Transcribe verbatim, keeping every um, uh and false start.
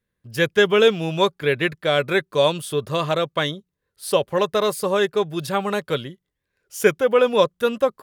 ଯେତେବେଳେ ମୁଁ ମୋ କ୍ରେଡିଟ୍ କାର୍ଡ଼ରେ କମ୍ ସୁଧ ହାର ପାଇଁ ସଫଳତାର ସହ ଏକ ବୁଝାମଣା କଲି, ସେତେବେଳେ ମୁଁ ଅତ୍ୟନ୍ତ